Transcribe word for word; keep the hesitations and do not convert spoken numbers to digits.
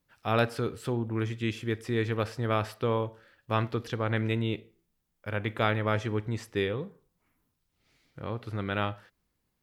Ale co jsou důležitější věci, je, že vlastně vás to, vám to třeba nemění radikálně váš životní styl. Jo, to znamená,